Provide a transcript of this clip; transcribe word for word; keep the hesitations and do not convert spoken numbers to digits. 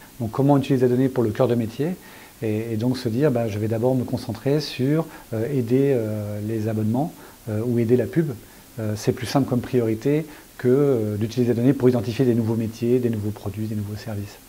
Donc comment utiliser la donnée pour le cœur de métier et, et donc se dire bah, je vais d'abord me concentrer sur euh, aider euh, les abonnements euh, ou aider la pub. Euh, c'est plus simple comme priorité que euh, d'utiliser la donnée pour identifier des nouveaux métiers, des nouveaux produits, des nouveaux services.